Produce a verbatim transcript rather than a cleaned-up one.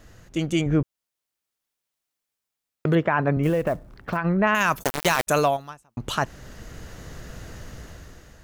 จริงๆคือบริการอันนี้เลยแต่ครั้งหน้าผมอยากจะลองมาสัมผัส